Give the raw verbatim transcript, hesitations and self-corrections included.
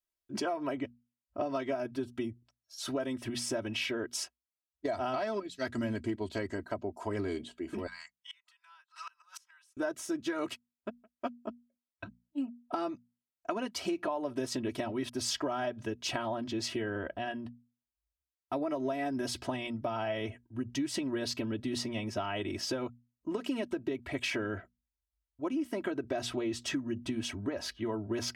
Oh my God. Oh my God. I'd just be sweating through seven shirts. Yeah. Um, I always recommend that people take a couple Quaaludes before they. You do not, listeners. That's a joke. um, I want to take all of this into account. We've described the challenges here, and I want to land this plane by reducing risk and reducing anxiety. So looking at the big picture, what do you think are the best ways to reduce risk, your risk